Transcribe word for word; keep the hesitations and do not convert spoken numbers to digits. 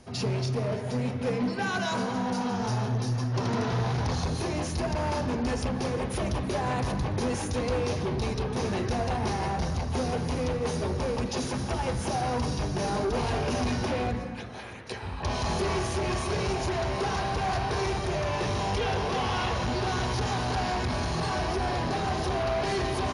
Changed everything, nada. This time and there's no way to take it back. Mistake, you need to put another half. But there's no way to justify itself. Now what you can. This is me, just not everything. Goodbye, not just